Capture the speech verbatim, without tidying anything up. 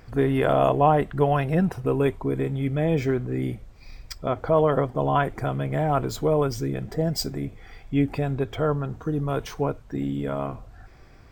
the uh, light going into the liquid and you measure the uh, color of the light coming out as well as the intensity, you can determine pretty much what the uh,